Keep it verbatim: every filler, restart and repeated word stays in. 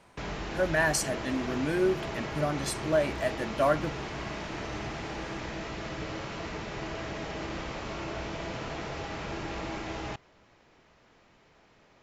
Her mask had been removed and put on display at the Dargaville